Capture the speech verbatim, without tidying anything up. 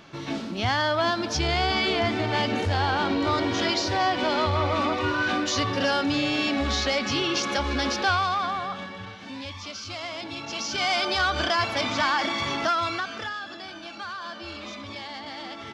Miałam cię jednak za mądrzejszego. Przykro mi, muszę dziś cofnąć to. Nie ciesz się, nie ciesz się, nie obracaj w żart. To